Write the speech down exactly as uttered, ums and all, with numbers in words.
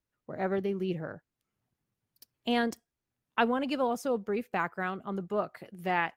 wherever they lead her. And I want to give also a brief background on the book that